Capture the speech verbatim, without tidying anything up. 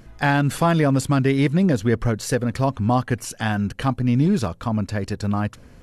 And finally, on this Monday evening, as we approach seven o'clock, markets and company news. Our commentator tonight